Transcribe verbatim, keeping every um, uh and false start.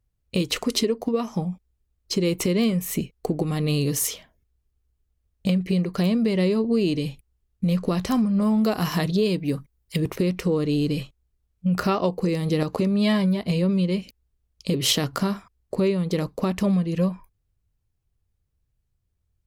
Ekiku kirikubaho kireetera ensi kuguma neeyosya. Empinduka y'embeera y'obwire neekwata munonga ahari ebyo ebitwetoroire, nka okweyongyera kw'emyanya eyomire, ebishaka kweyongyera kukwata omuriro.